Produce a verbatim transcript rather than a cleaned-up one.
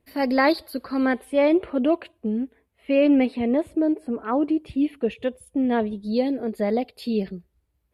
Im Vergleich zu kommerziellen Produkten fehlen Mechanismen zum auditiv gestützten Navigieren und Selektieren.